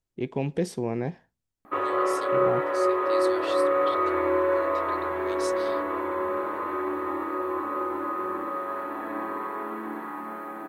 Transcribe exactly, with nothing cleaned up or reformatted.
e como pessoa, né? Sim, com certeza, eu acho extremamente importante e tudo mais.